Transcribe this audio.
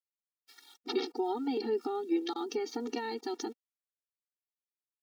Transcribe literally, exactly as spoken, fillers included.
如果未去過元朗嘅新界就真